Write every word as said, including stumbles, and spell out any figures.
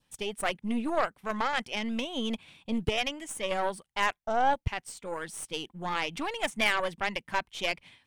states like New York, Vermont, and Maine in banning the sales at all pet stores statewide. Joining us now is Brenda Kupchik,